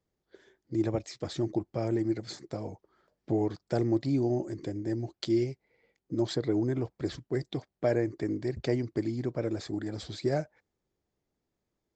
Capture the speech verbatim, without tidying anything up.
ni la participación culpable de mi representado. Por tal motivo, entendemos que no se reúnen los presupuestos para entender que hay un peligro para la seguridad de la sociedad